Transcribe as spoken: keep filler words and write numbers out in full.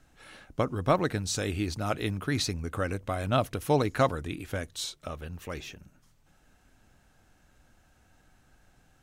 But Republicans say he's not increasing the credit by enough to fully cover the effects of inflation.